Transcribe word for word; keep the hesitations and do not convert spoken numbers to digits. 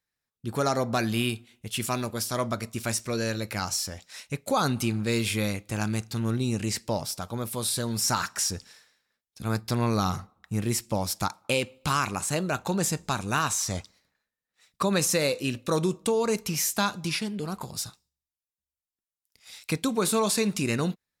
di quella roba lì e ci fanno questa roba che ti fa esplodere le casse, e quanti invece te la mettono lì in risposta come fosse un sax, te la mettono là in risposta e parla, sembra come se parlasse, come se il produttore ti sta dicendo una cosa che tu puoi solo sentire, non,